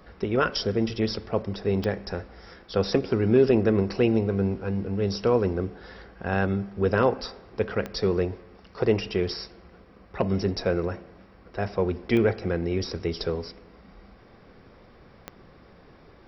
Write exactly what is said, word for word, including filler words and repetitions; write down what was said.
that you actually have introduced a problem to the injector. So simply removing them and cleaning them and, and, and reinstalling them um, without the correct tooling could introduce problems internally. Therefore, we do recommend the use of these tools.